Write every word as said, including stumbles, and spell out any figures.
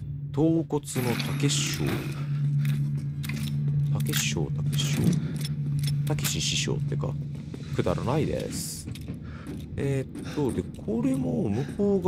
頭骨の竹師匠。竹師匠、竹師匠。竹師師匠ってか、くだらないです。えー、っと、で、これも向こう